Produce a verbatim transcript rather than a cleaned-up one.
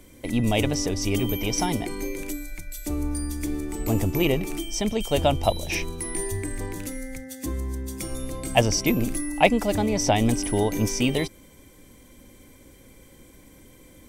that you might have associated with the assignment. When completed, simply click on Publish. As a student, I can click on the Assignments tool and see there's